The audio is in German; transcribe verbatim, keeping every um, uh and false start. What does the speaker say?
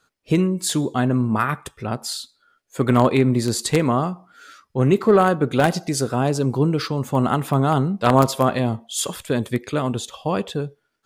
hin zu einem Marktplatz für genau eben dieses Thema. Und Nikolai begleitet diese Reise im Grunde schon von Anfang an. Damals war er Softwareentwickler und ist heute